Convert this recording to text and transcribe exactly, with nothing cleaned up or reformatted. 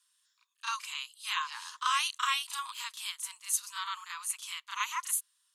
Okay, yeah. I, I don't have kids, and this was not on when I was a kid, but I have to...